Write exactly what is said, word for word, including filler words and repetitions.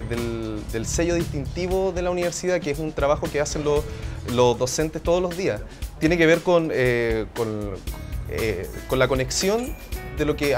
Del, del sello distintivo de la universidad, que es un trabajo que hacen los, los docentes todos los días. Tiene que ver con, eh, con, eh, con la conexión de lo que